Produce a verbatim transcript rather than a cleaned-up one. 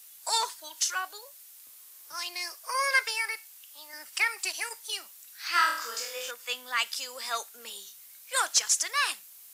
awful trouble. I know all about it, and I've come to help you. How could a little thing like you help me? You're just an ant.